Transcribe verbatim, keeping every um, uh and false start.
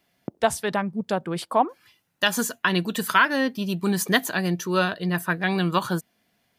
dass wir dann gut da durchkommen? Das ist eine gute Frage, die die Bundesnetzagentur in der vergangenen Woche